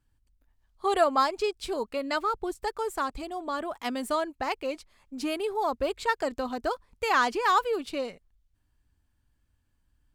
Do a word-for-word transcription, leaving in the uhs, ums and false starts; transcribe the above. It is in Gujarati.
હું રોમાંચિત છું કે નવા પુસ્તકો સાથેનું મારું એમેઝોન પેકેજ, જેની હું અપેક્ષા કરતો હતો, તે આજે આવ્યું છે.